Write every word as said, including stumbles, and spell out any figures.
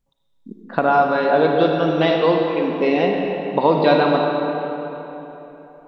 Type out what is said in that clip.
खराब है। अगर जो जो नए लोग खेलते हैं बहुत ज्यादा, मतलब